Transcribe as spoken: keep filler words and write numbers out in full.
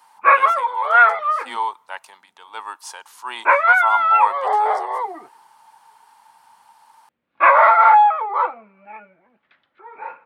healed, that can be delivered, set free from, Lord, because of